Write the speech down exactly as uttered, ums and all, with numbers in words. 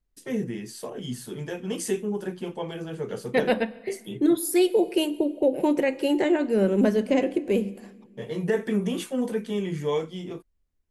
perder, só isso. Ainda nem sei contra quem o Palmeiras vai jogar, só quero que eles Não percam. sei com quem, com- com- contra quem tá jogando, mas eu quero que perca. É, independente contra quem ele jogue, eu